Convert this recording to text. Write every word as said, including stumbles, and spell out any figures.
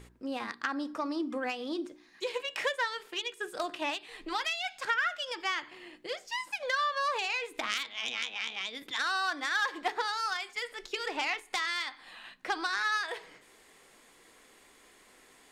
Yeah, Amikomi braid. Yeah, because I'm a phoenix is okay. What are you talking about? It's just a normal hairstyle. No, no, no. It's just a cute hairstyle. Come on.